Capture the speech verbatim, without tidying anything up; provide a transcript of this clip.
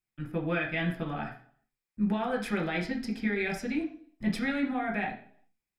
for work and for life. While it's related to curiosity, it's really more about